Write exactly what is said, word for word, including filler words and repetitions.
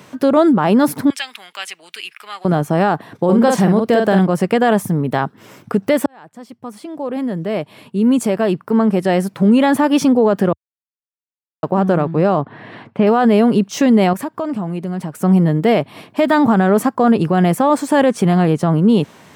들어온 마이너스 통장 돈까지 모두 입금하고 나서야 뭔가 잘못되었다는 것을 깨달았습니다. 그때서야 아차 싶어서 신고를 했는데 이미 제가 입금한 계좌에서 동일한 사기 신고가 들어왔다고 하더라고요. 음. 대화 내용, 입출 내역, 사건 경위 등을 작성했는데 해당 관할로 사건을 이관해서 수사를 진행할 예정이니